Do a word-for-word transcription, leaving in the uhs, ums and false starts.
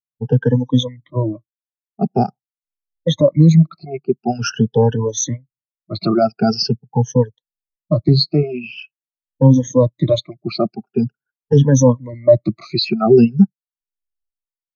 Até que era uma coisa muito boa. Ah pá, está, mesmo que tinha que ir para um escritório assim, mas trabalhar de casa é sempre um conforto. Ah, tens, tens, vamos a falar, tiraste um curso há pouco tempo. Tens mais alguma meta profissional ainda?